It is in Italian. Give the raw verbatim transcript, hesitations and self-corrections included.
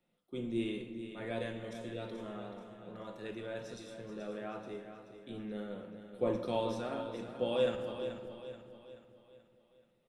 quindi magari hanno studiato una, una materia diversa, si sono laureati in qualcosa e poi hanno fatto